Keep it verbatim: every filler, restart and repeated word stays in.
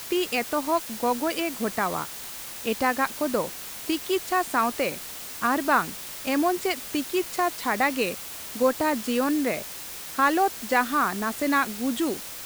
ᱛᱤ ᱮᱛᱚᱦᱚᱵ ᱜᱚᱜᱚᱡ ᱮ ᱜᱷᱚᱴᱟᱣᱟ, ᱮᱴᱟᱜᱟᱜ ᱠᱚᱫᱚ ᱛᱤᱠᱤᱪᱪᱷᱟ ᱥᱟᱣᱛᱮ ᱟᱨᱵᱟᱝ ᱮᱢᱚᱱᱪᱮᱫ ᱛᱤᱠᱤᱪᱪᱷᱟ ᱪᱷᱟᱰᱟ ᱜᱮ ᱜᱚᱴᱟ ᱡᱤᱭᱚᱱ ᱨᱮ ᱦᱟᱞᱚᱛ ᱡᱟᱦᱟᱸ ᱱᱟᱥᱮᱱᱟᱜ ᱜᱩᱡᱩᱜ